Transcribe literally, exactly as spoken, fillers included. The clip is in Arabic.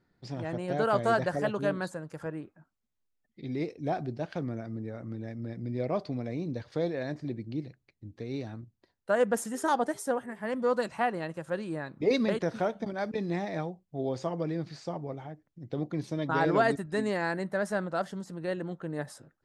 مثلا يعني خدتها دوري ابطال فيدخلك هتدخله كام فلوس. مثلا كفريق؟ ليه لا؟ بتدخل ملا- مليار- ملا- مليارات وملايين، ده كفايه الاعلانات اللي بتجيلك، انت ايه يا عم؟ طيب بس دي صعبه تحصل واحنا حاليا بالوضع الحالي يعني كفريق يعني ليه؟ ما انت باقي. خرجت من قبل النهائي اهو، هو صعبه ليه؟ ما فيش صعب ولا حاجه، انت ممكن السنه مع الجايه لو الوقت جبت. الدنيا يعني انت مثلا ما تعرفش الموسم الجاي اللي ممكن يحصل.